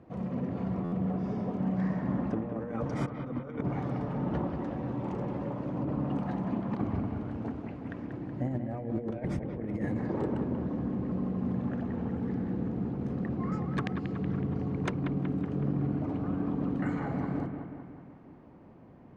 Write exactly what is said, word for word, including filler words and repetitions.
the water out the front of the boat. And now we'll go back forward again.